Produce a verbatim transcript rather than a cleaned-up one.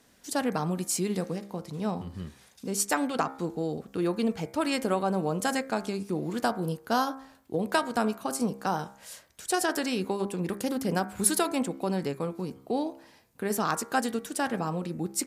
투자를 마무리 지으려고 했거든요. 음흠. 근데 시장도 나쁘고 또 여기는 배터리에 들어가는 원자재 가격이 오르다 보니까 원가 부담이 커지니까 투자자들이 이거 좀 이렇게 해도 되나 보수적인 조건을 내걸고 있고 그래서 아직까지도 투자를 마무리 못 짓고